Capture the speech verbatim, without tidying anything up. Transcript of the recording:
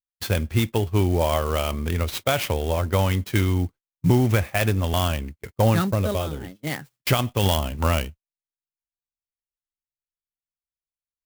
and people who are, um, you know, special are going to move ahead in the line, go in Jump front of line, others. Yeah. Jump the line, right.